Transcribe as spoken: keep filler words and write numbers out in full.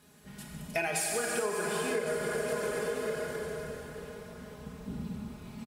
And I swept over here